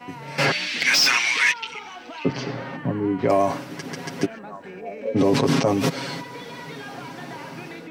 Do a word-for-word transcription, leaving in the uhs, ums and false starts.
Amíg a gondolkodtam.